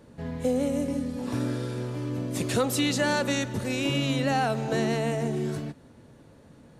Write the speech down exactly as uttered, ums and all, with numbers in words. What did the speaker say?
Et c'est comme si j'avais pris la mer.